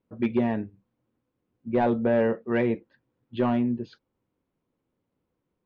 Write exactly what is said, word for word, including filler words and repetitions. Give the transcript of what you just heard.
began, Galbraith joined the